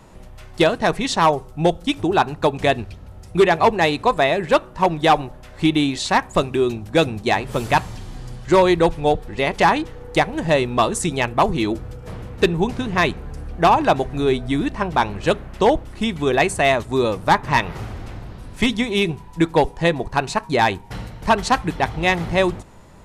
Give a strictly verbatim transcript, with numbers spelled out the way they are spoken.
Chở theo phía sau một chiếc tủ lạnh cồng kềnh. Người đàn ông này có vẻ rất thông dong khi đi sát phần đường gần dải phân cách, rồi đột ngột rẽ trái, chẳng hề mở xi nhan báo hiệu. Tình huống thứ hai, đó là một người giữ thăng bằng rất tốt khi vừa lái xe vừa vác hàng. Phía dưới yên được cột thêm một thanh sắt dài. Thanh sắt được đặt ngang theo